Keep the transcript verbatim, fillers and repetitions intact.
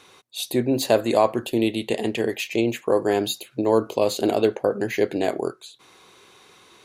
Students have the opportunity to enter exchange programs through Nordplus and other partnership networks.